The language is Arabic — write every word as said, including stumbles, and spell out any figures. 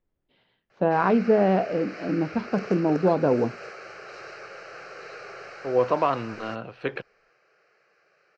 فعايزة آه، نصيحتك في الموضوع دوت. هو طبعا آه، فكرة